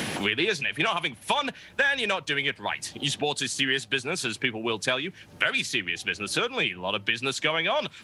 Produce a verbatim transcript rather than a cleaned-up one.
really, isn't it? If you're not having fun, then you're not doing it right. Esports is serious business, as people will tell you. Very serious business, certainly. A lot of business going on.